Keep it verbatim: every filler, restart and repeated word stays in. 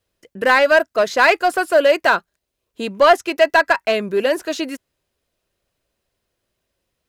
Driver कशाय कसो चलयता. ही बस कितें ताका यॅम्ब्युलंस कशी दिसता.